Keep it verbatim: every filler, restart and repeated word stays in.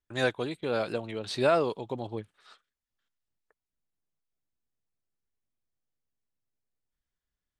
¿Venía del colegio, la, la universidad o, o cómo fue?